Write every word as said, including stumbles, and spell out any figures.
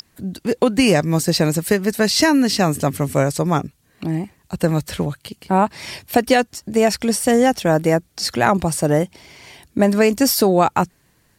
Och det måste jag känna, för vet du vad jag känner känslan från förra sommaren? Nej. Att den var tråkig. Ja, för att jag, det jag skulle säga tror jag det är att du skulle anpassa dig. Men det var inte så att